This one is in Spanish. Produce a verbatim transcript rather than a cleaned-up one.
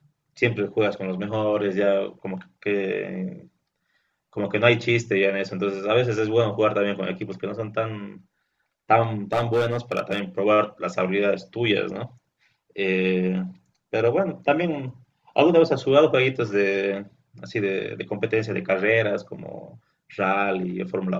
siempre juegas con los mejores, ya como que, como que no hay chiste ya en eso. Entonces, a veces es bueno jugar también con equipos que no son tan, tan, tan buenos para también probar las habilidades tuyas, ¿no? Eh, pero bueno, también, ¿alguna vez has jugado jueguitos de, así de, de competencia de carreras como Rally o Fórmula